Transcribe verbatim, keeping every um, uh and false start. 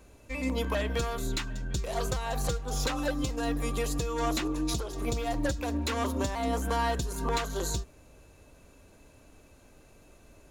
Не поймешь, я знаю все душой, ненавидишь ты ложь. Что ж, прими это как должное, я знаю, ты сможешь.